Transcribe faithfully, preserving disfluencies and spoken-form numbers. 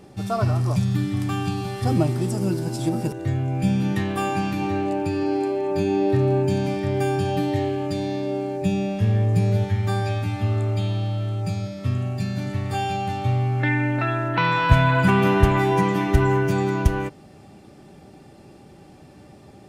咋了干说？这门规则都这个继续不去。